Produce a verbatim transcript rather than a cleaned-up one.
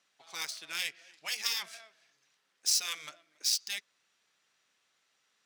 class today. We have some stick